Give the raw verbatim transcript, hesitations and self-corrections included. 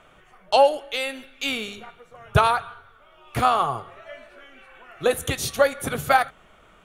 O N E dot com. Let's get straight to the fact.